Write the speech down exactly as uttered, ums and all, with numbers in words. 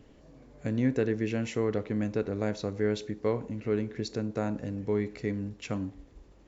A New television Show documented The Lives of various People including Kirsten Tan and Boey Kim Cheng